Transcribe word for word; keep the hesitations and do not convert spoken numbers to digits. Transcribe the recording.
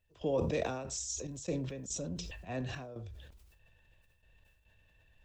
support the arts in Saint Vincent and have